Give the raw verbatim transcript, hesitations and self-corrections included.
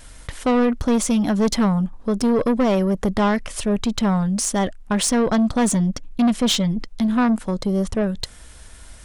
The forward placing of the tone will do away with the dark, throaty tones that are so unpleasant, inefficient, and harmful to the throat.